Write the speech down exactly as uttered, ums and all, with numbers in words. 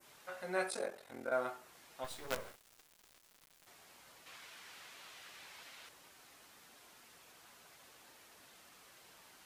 And that's it. And uh, I'll see you later.